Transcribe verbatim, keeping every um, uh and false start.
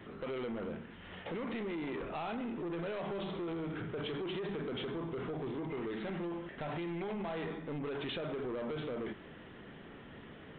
părerile mele. În ultimii ani, U D M R a fost perceput și este perceput pe focus grupului, de exemplu, ca fiind mult mai îmbrățișat de Budapesta